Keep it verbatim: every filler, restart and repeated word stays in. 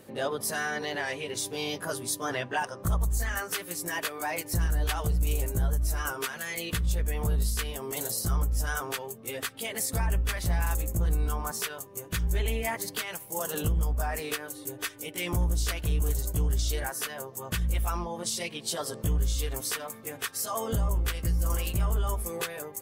Double time and I hit a spin, cause we spun that block a couple times. If it's not the right time, it'll always be another time. I'm not even tripping, we'll just see them in the summertime, whoa, yeah. Can't describe the pressure I be putting on myself, yeah. Really, I just can't afford to lose nobody else, yeah. If they moving shaky, we just do the shit ourselves, well. If I'm moving shaky, Chelsea do the shit himself, yeah. Solo niggas on a YOLO for real.